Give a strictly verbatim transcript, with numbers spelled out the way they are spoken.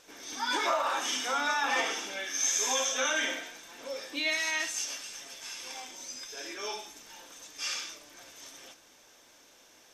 Come on! Come on! Almost done? Yes. Steady, go.